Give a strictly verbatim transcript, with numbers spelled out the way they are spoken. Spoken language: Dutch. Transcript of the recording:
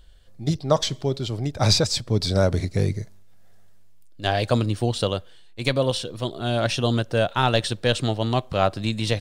niet N A C-supporters of niet A Z-supporters naar hebben gekeken? Nee, ik kan me het niet voorstellen. Ik heb wel eens, van, uh, als je dan met uh, Alex, de persman van N A C, praat, die, die zegt